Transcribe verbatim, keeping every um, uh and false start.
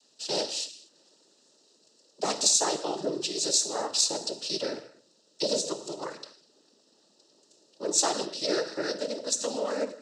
That disciple whom Jesus loved said to Peter, "It is the Lord." When Simon Peter heard that it was the Lord,